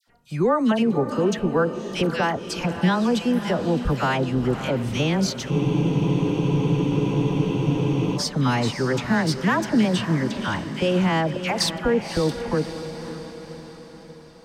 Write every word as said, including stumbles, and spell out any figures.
Your money will go to work. They've got technology that will provide you with advanced tools to maximize your returns, not to mention your time. They have expert built portfolios